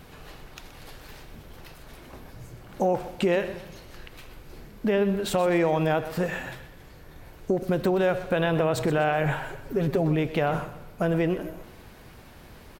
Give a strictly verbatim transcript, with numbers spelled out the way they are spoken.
Och eh, det sa ju Johnny att opmetod är öppen, ändra vaskulär, det är lite olika. Men vi,